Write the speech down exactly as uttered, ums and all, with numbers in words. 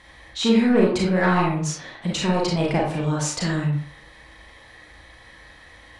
She hurried to her irons and tried to make up for lost time.